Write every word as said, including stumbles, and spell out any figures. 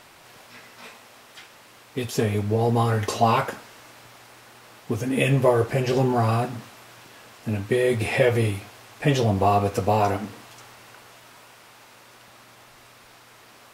It's a wall-mounted clock with an Invar pendulum rod and a big heavy pendulum bob at the bottom.